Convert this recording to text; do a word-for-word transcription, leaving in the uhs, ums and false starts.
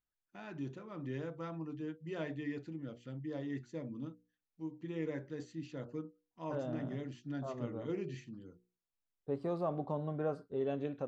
Ha diyor, tamam diyor, ya ben bunu diyor bir ay diyor yatırım yapsam, bir ay eğitsem bunu, bu Playwright'la C Sharp'ın He, altından girer üstünden çıkar diyor. anladım. Öyle düşünüyor. Peki o zaman bu konunun biraz eğlenceli